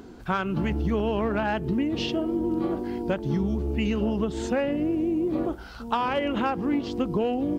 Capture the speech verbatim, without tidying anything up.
And with your admission that you feel the same, I'll have reached the goal